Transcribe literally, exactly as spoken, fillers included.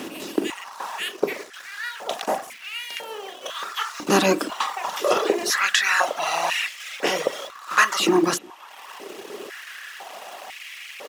Darek, słuchaj, czy ja będę się mogła